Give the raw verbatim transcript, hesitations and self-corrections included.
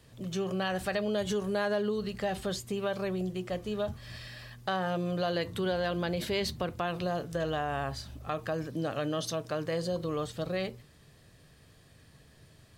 Jornada, farem una jornada lúdica, festiva, reivindicativa, amb la lectura del manifest per part de la, alcalde, la nostra alcaldessa, Dolors Ferrer.